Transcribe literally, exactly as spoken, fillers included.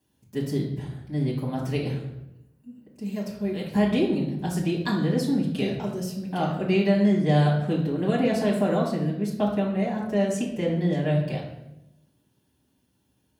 Det är typ nio komma tre. Det är helt sjukt. Per dygn. Alltså det är alldeles för mycket. Det är alldeles för mycket. Ja, och det är den nya sjukdomen. Det var det jag sa i förra avsnittet. Vi pratade om det. Att äh, sitta i det nya röka.